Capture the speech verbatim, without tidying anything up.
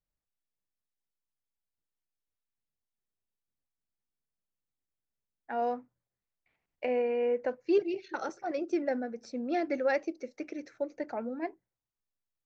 اه. آه، طب في ريحة اصلا انت لما بتشميها دلوقتي بتفتكري طفولتك عموما؟